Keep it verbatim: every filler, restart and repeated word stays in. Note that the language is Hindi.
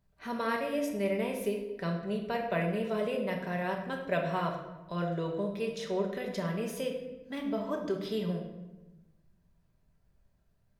हमारे इस निर्णय से कंपनी पर पड़ने वाले नकारात्मक प्रभाव और लोगों के छोड़कर जाने से मैं बहुत दुखी हूँ।